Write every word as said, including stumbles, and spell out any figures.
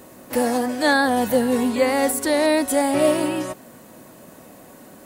Another yesterday.